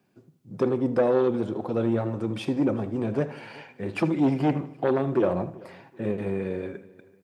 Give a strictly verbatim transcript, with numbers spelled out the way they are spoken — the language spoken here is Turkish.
Demek iddialı olabilir. O kadar iyi anladığım bir şey değil ama yine de e, çok ilgim olan bir alan. E,